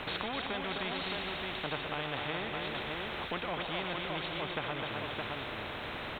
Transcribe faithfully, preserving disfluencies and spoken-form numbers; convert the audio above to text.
Es ist gut, wenn du dich an das eine hältst und auch jenes nicht aus der Hand nimmst.